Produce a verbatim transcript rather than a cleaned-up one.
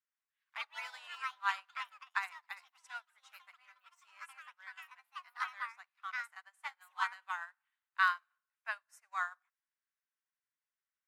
I really like, and I, I so appreciate that U M U C is in the room, and, and others like Thomas Edison, and a lot of our um, folks who are